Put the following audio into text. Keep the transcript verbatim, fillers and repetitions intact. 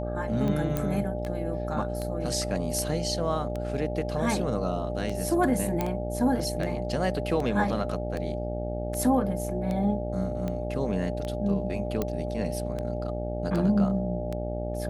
はい、文化に触れるというか、まあ、そういう確かに最初は触れて楽しむのが大事ですもんね。そうですね。そうですね。じゃないと興味持たなかったり、はい、そうですね。うんうん。興味ないとちょっと勉強ってできないですもんね。なんかなかなか。うん、そ